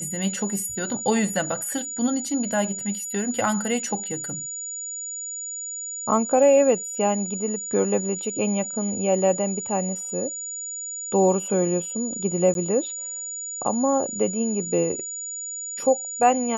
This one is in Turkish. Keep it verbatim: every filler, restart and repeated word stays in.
izlemeyi çok istiyordum. O yüzden bak sırf bunun için bir daha gitmek istiyorum ki Ankara'ya çok yakın. Ankara evet yani gidilip görülebilecek en yakın yerlerden bir tanesi. Doğru söylüyorsun, gidilebilir. Ama dediğin gibi çok ben